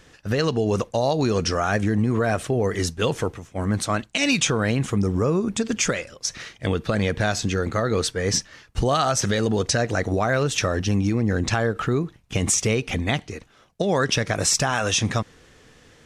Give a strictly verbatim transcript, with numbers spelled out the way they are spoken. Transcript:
Available with all-wheel drive, your new RAV four is built for performance on any terrain from the road to the trails. And with plenty of passenger and cargo space, plus available with tech like wireless charging, you and your entire crew can stay connected. Or check out a stylish and comfortable